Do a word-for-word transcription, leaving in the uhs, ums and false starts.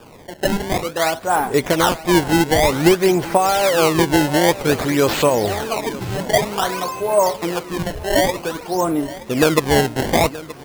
It cannot be either living fire or living water to your soul. Remember the